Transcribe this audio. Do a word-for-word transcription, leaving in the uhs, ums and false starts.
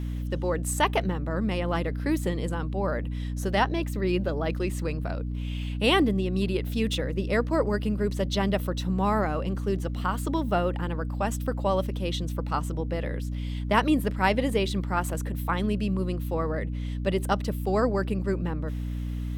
The board's second member, Mayalida Crewson, is on board, so that makes Reed the likely swing vote. And in the immediate future, the Airport Working Group's agenda for tomorrow includes a possible vote on a request for qualifications for possible bidders. That means the privatization process could finally be moving forward, but it's up to four working group members